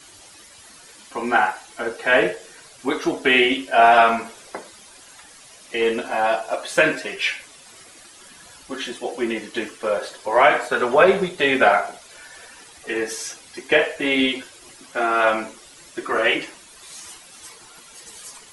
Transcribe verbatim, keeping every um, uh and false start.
from that, okay, which will be um, in uh, a percentage, which is what we need to do first. Alright, so the way we do that is to get the, um, the grade,